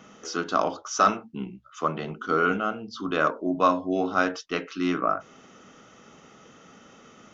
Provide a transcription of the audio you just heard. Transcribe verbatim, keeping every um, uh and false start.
wechselte auch Xanten von den Kölnern zu der Oberhoheit der Klever.